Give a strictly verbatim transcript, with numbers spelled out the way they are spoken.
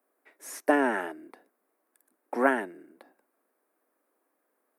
stand, grand.